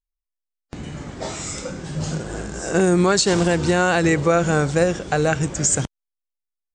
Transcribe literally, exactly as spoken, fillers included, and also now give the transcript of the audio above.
Euh, moi, j'aimerais bien aller boire un verre à l'Arrêt Toussaint.